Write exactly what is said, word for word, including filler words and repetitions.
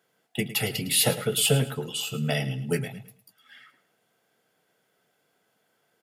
dictating separate circles for men and women,